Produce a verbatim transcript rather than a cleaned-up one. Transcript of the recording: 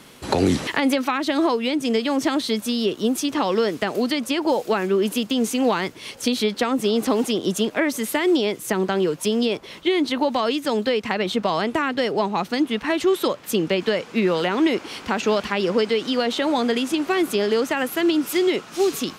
公益。案件发生后，远警的用枪时机也引起讨论，但无罪结果宛如一剂定心丸。其实张景义从警已经二十三年，相当有经验，任职过保一总队、台北市保安大队、万华分局派出所、警备队，育有两女。他说，他也会对意外身亡的离性犯嫌留下了三名子女负起